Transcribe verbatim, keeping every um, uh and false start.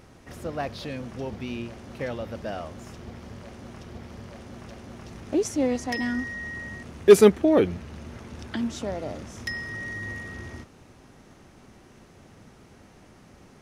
Selection will be Carol of the Bells. Are you serious right now? It's important. I'm sure it is.